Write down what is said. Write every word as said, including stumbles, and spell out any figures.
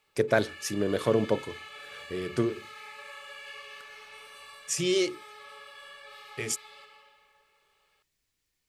¿Qué tal? Si me mejoro un poco. Eh, tú... Sí, es...